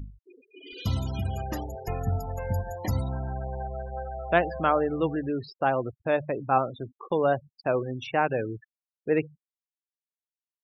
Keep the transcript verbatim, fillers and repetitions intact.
Thanks Marilyn, lovely new style, the perfect balance of colour, tone and shadows. With a